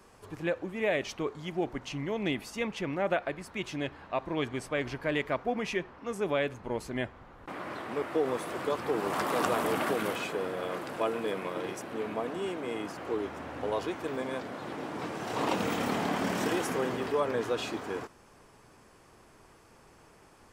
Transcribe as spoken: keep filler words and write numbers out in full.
Госпиталя уверяет, что его подчиненные всем, чем надо, обеспечены, а просьбы своих же коллег о помощи называет вбросами. Мы полностью готовы к оказанию помощи больным и с пневмониями, и с ковид-положительными. Средства индивидуальной защиты.